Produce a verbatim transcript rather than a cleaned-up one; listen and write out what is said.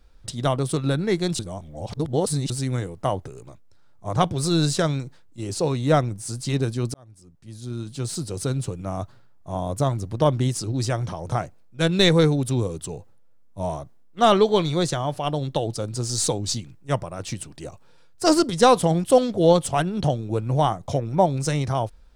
提到，就是说人类跟哦，很多模式就是因为有道德嘛，啊，它不是像野兽一样直接的就这样子，比如就适者生存啊，啊这样子不断彼此互相淘汰，人类会互助合作啊。那如果你会想要发动斗争，这是兽性，要把它去除掉。这是比较从中国传统文化孔孟这一套